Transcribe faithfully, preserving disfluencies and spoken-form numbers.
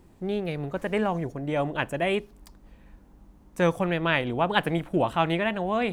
นี่ไงมึงก็จะได้ลองอยู่คนเดียวมึงอาจจะได้เจอคนใหม่ๆหรือว่ามึงอาจจะมีผัวคราวนี้ก็ได้นะเว้ย